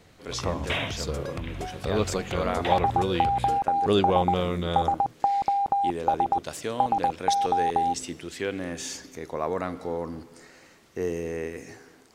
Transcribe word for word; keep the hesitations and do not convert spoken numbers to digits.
So that looks like a, a lot of really, really well-known uh, y de la Diputación, del resto de instituciones que colaboran con eh,